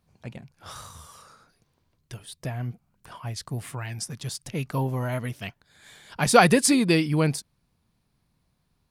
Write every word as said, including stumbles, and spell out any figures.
again. Those damn high school friends that just take over everything. I saw. I did see that you went